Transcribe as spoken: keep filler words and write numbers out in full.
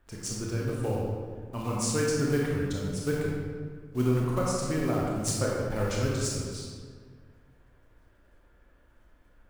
Ticks of the day before, and went straight to the vicarage and its vicar, with a request to be allowed to inspect the parish registers.